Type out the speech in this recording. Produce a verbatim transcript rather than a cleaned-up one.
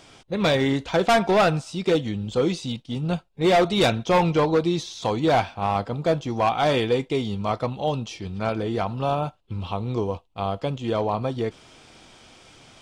你咪睇翻嗰陣時嘅鉛水事件啦，你有啲人裝咗嗰啲水啊，啊咁跟住話，誒、哎、你既然話咁安全啦，你飲啦，唔肯噶喎，啊跟住又話乜嘢？